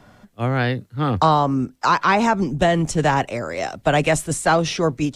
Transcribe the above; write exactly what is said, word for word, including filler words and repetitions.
All right. Huh. Um, I, I haven't been to that area, but I guess the South Shore Beach